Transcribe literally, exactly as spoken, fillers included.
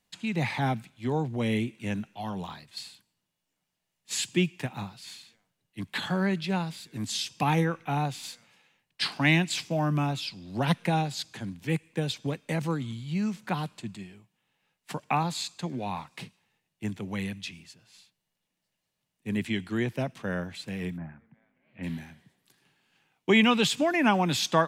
ask you to have your way in our lives. Speak to us, encourage us, inspire us, transform us, wreck us, convict us, whatever you've got to do for us to walk in the way of Jesus. And if you agree with that prayer, say amen. Amen. Well, you know, this morning I want to start